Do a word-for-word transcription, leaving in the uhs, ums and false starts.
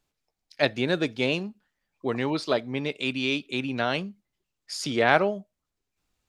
at the end of the game, when it was like minute eighty-eight, eighty-nine, Seattle